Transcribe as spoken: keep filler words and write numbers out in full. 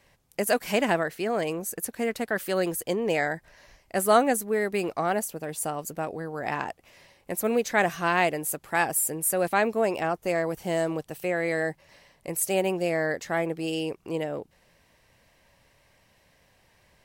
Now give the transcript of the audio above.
it's okay to have our feelings. It's okay to take our feelings in there as long as we're being honest with ourselves about where we're at. It's when we try to hide and suppress. And so if I'm going out there with him, with the farrier, and standing there trying to be, you know,